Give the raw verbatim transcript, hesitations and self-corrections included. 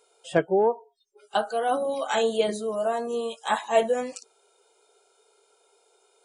شكور. أكره أن يزورني أحد